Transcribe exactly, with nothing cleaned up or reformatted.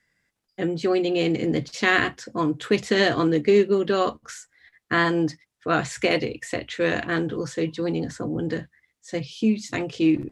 um, joining in in the chat, on Twitter, on the Google Docs, and for our Sched, et cetera, and also joining us on Wonder. So huge thank you